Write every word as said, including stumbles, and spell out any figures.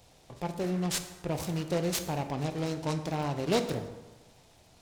por parte de unos progenitores para ponerlo en contra del otro.